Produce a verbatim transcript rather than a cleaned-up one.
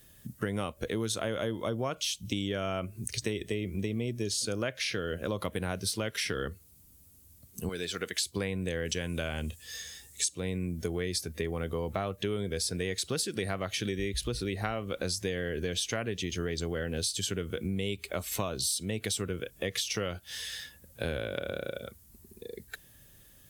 bring up. It was I I, I watched the because uh, they they they made this uh, lecture. Elokapina had this lecture where they sort of explained their agenda and explain the ways that they want to go about doing this, and they explicitly have actually they explicitly have as their their strategy to raise awareness to sort of make a fuzz, make a sort of extra uh,